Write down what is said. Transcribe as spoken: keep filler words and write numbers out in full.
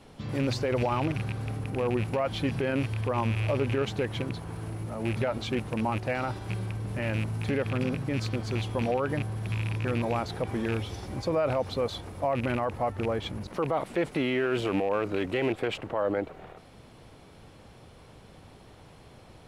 in the state of Wyoming, where we've brought sheep in from other jurisdictions. Uh, we've gotten sheep from Montana and two different instances from Oregon here in the last couple of years. And so that helps us augment our populations. For about fifty years or more, the Game and Fish Department